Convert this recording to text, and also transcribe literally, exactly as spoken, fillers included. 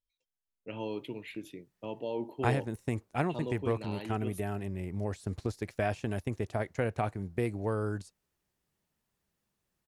然后这种事情，然后包 I 括 haven't think I don't 他 think 们 they've 会 broken the 拿一个 economy down in a more simplistic fashion. I think they talk, try to talk in big words